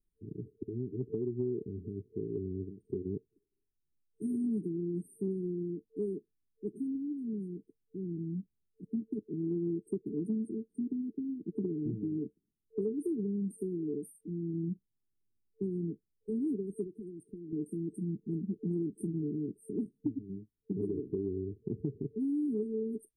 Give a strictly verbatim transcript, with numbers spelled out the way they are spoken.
What part of it and how short we have to say it? Oh gosh, so it, it kind of like, um, I think the early two thousands or something like that. I could be wrong with it. But it was a long series. Um, and I know that's what it kind of covers, so it's not, I'm not somebody else. Mm-hmm. I guess it is. Oh,